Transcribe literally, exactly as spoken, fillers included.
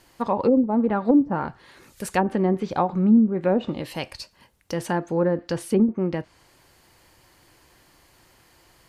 auch irgendwann wieder runter. Das Ganze nennt sich auch Mean Reversion Effekt. Deshalb wurde das Sinken der